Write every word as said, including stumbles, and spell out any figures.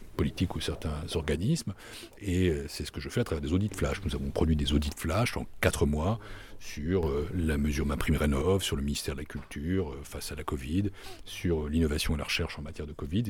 politiques ou certains organismes. Et c'est ce que je fais à travers des audits flash. Nous avons produit des audits flash en quatre mois sur la mesure MaPrimeRénov', sur le ministère de la Culture face à la Covid, sur l'innovation et la recherche en matière de Covid.